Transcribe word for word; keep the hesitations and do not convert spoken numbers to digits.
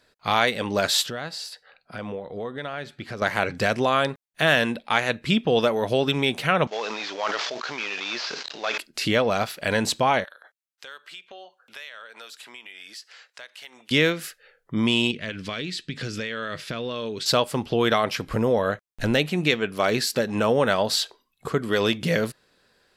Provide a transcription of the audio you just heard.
I am less stressed. I'm more organized because I had a deadline. And I had people that were holding me accountable in these wonderful communities like T L F and Inspire. There are people there in those communities that can give me advice because they are a fellow self-employed entrepreneur, and they can give advice that no one else could really give.